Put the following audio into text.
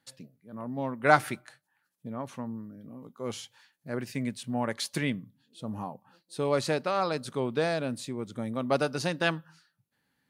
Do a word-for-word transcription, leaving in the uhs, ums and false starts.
you know, more graphic, you know, from, you know, because everything is more extreme somehow. So I said, ah, let's go there and see what's going on. But at the same time,